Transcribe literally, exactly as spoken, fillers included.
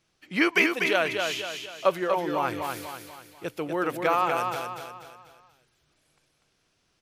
You be you the be judge, judge of your, of own, your life. own life. Yet the Yet Word the of God, God